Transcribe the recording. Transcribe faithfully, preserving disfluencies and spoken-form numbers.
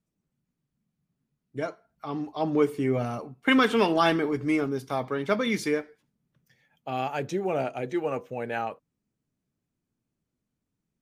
Yep, I'm I'm with you. Uh, pretty much in alignment with me on this top range. How about you, Sia? Uh, I do want to I do want to point out